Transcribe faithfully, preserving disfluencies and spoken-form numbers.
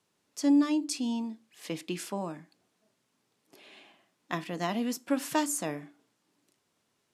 to nineteen fifty-four. After that, he was professor